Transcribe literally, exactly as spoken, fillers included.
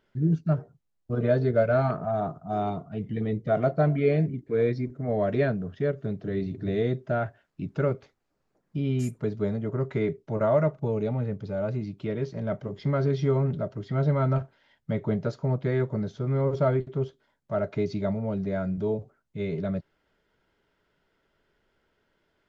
me gusta, podría llegar a, a- a- a implementarla también y puedes ir como variando, ¿cierto? Entre bicicleta y trote. Y pues bueno, yo creo que por ahora podríamos empezar así. Si quieres, en la próxima sesión, la próxima semana, me cuentas cómo te ha ido con estos nuevos hábitos para que sigamos moldeando eh, la